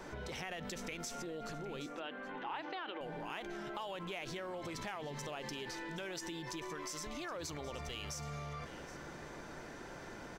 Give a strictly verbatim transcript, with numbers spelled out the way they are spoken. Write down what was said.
had a defense for Kamui, but I found it all right. Oh, and yeah, here are all these paralogs that I did. Notice the differences in heroes on a lot of these.